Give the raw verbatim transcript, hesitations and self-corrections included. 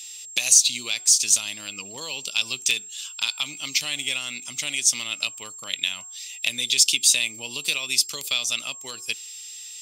best U X designer in the world. I looked at, I, I'm, I'm trying to get on, I'm trying to get someone on Upwork right now. And they just keep saying, well, look at all these profiles on Upwork that